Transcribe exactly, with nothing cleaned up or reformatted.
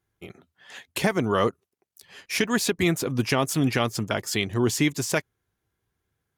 Kevin wrote, should recipients of the Johnson and Johnson vaccine who received a second